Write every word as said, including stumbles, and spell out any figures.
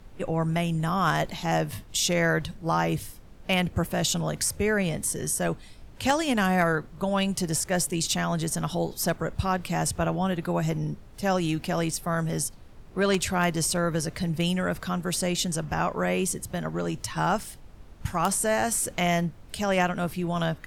or may not have shared life and professional experiences. So Kelly and I are going to discuss these challenges in a whole separate podcast, but I wanted to go ahead and tell you Kelly's firm has really tried to serve as a convener of conversations about race. It's been a really tough process. And Kelly, I don't know if you want to